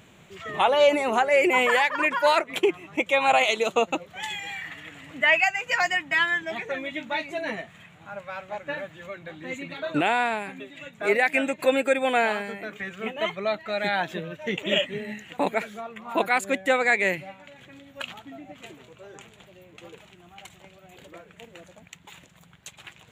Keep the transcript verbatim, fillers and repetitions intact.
ভালোই নেই ভালোই নেই এক মিনিট পর ক্যামেরা এলো জায়গা দেখছি আমাদের ড্যামের লোকেশন মিউজিক বাজছে না আর বারবার ঘুরে জীবনটা লিসি না এরা কিন্তু কমি করব না ফেসবুকটা ব্লক করা আছে ফোকাস করতে হবে আগে